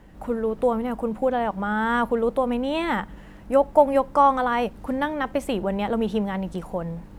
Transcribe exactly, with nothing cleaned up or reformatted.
คุณรู้ตัวไหมเนี่ยคุณพูดอะไรออกมาคุณรู้ตัวไหมเนี่ยยกกงยกกองอะไรคุณนั่งนับไปสิวันนี้เรามีทีมงานกี่คน